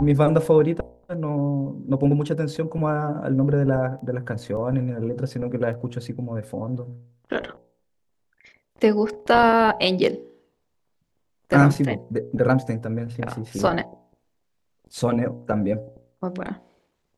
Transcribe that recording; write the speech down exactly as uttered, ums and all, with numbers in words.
mis bandas favoritas no, no pongo mucha atención como a- al nombre de, la- de las canciones ni a las letras, sino que las escucho así como de fondo. Claro. ¿Te gusta Angel de Ah, sí, Rammstein? po, de, de Rammstein también, sí, Ya, sí, sí. Sonnet. Sone también. Muy buena.